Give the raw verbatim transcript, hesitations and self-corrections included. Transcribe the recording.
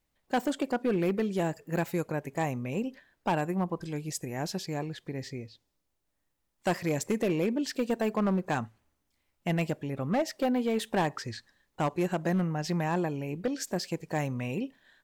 καθώς και κάποιο label για γραφειοκρατικά email, παράδειγμα από τη λογιστριά σας ή άλλες υπηρεσίες. Θα χρειαστείτε labels και για τα οικονομικά. Ένα για πληρωμές και ένα για εισπράξεις, τα οποία θα μπαίνουν μαζί με άλλα labels στα σχετικά email,